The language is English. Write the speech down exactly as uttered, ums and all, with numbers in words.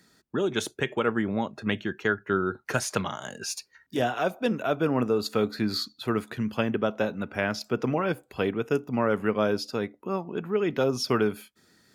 really just pick whatever you want to make your character customized. Yeah, I've been I've been one of those folks who's sort of complained about that in the past, but the more I've played with it, the more I've realized, like, well, it really does sort of